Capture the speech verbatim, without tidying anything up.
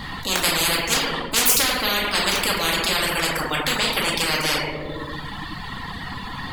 இந்த நேரத்தில் இன்ஸ்டாகார்ட் அமெரிக்க வாடிக்கையாளர்களுக்கு மட்டுமே கிடைக்கிறது.